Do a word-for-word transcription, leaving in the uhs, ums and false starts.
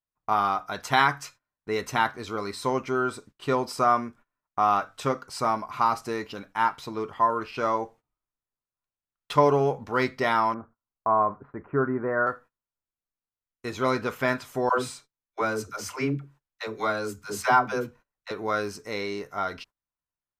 uh, attacked. They attacked Israeli soldiers, killed some, uh, took some hostage, an absolute horror show. Total breakdown of security there. Israeli Defense Force was asleep. It was the Sabbath. It was a uh,